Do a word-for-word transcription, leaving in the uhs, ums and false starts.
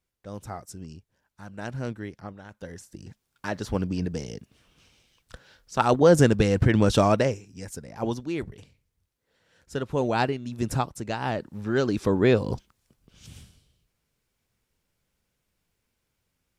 Don't talk to me. I'm not hungry. I'm not thirsty. I just want to be in the bed. So I was in the bed pretty much all day yesterday. I was weary. To the point where I didn't even talk to God really for real.